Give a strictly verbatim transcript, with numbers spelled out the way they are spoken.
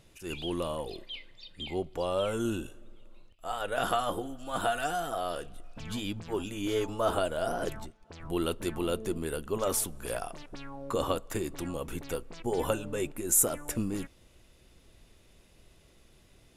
से बुलाओ। गोपाल। आ रहा हूँ महाराज। जी बोलिए महाराज। बुलाते बुलाते मेरा गला सूख गया। कहा थे तुम अभी तक वो हलवाई के साथ में